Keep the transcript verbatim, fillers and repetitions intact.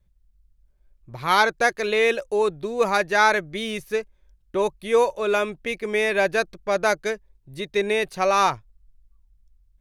भारतक लेल ओ दू हजार बीस टोक्यो ओलम्पिकमे रजत पदक जितने छलाह।